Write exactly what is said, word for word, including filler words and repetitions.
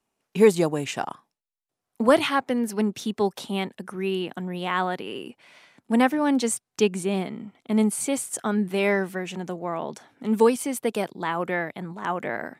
Here's Yowei Shaw. What happens when people can't agree on reality? When everyone just digs in and insists on their version of the world, and voices that get louder and louder?